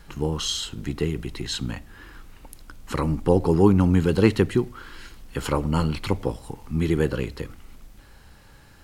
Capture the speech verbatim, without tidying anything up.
vos vi debitis me. Fra un poco voi non mi vedrete più e fra un altro poco mi rivedrete.